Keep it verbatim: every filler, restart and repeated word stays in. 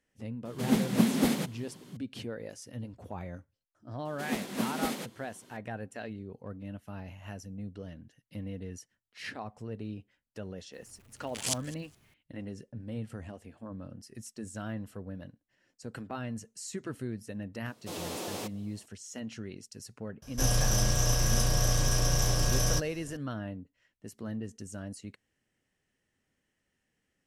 thing, but rather let's just be curious and inquire. All right, hot off the press, I got to tell you, Organifi has a new blend, and it is chocolatey delicious. It's called Harmony, and it is made for healthy hormones. It's designed for women. So it combines superfoods and adaptogens that have been used for centuries to support inner balance. With the ladies in mind, this blend is designed so you can